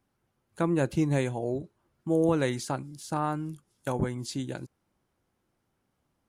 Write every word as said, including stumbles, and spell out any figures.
今日天氣好，摩利臣山游泳池人